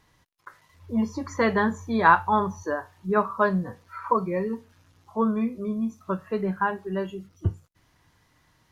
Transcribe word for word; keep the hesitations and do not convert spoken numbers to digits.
Il succède ainsi à Hans-Jochen Vogel, promu ministre fédéral de la Justice.